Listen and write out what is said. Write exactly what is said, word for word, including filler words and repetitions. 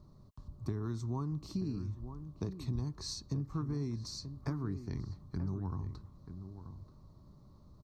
There is one key that connects and pervades everything in the world.